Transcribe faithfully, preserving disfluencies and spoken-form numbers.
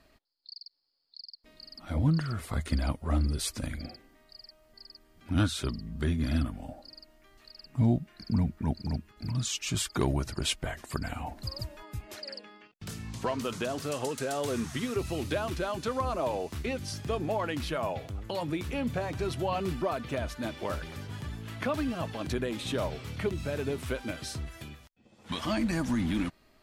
I wonder if I can outrun this thing. That's a big animal. Nope, nope, nope, nope. Let's just go with respect for now. From the Delta Hotel in beautiful downtown Toronto, it's The Morning Show on the Impact as One broadcast network. Coming up on today's show, competitive fitness. Behind every unit.